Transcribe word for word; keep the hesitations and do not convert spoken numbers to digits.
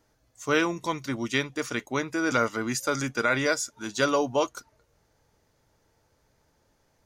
Fue un contribuyente frecuente de las revistas literarias "The Yellow Book", "St.